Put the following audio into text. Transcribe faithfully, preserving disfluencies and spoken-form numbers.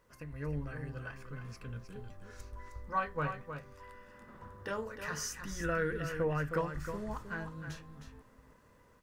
I think we all know who the left wing is going to be. Right wing. Right wing. Del Castillo is who I've gone for, and